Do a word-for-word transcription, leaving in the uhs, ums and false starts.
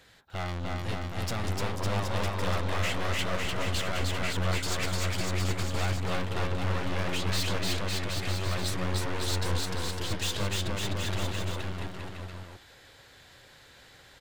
Um, it, it sounds a little like uh, martial arts describes what it's black belt, but the more you actually study, analyze the rules, keep studying, keep studying.